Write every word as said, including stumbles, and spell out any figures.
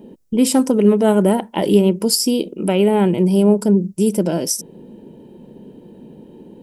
ليه شنطة بالمبلغ ده؟ يعني بصي، بعيدا عن ان هي ممكن دي تبقى